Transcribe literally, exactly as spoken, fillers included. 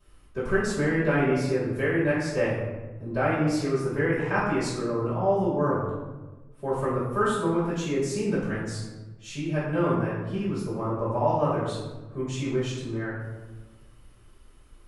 The prince married Dionysia the very next day, and Dionysia was the very happiest girl in all the world, for from the first moment that she had seen the prince, she had known that he was the one above all others whom she wished to marry.